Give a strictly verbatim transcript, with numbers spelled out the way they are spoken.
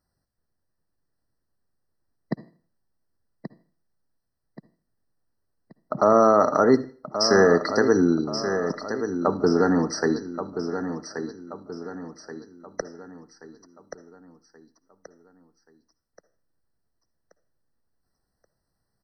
آه قريت آه كتاب ال كتاب الأب الغني والفقير الأب الغني والفقير الأب الغني والفقير الأب الغني والفقير الأب الغني والفقير الأب الغني والفقير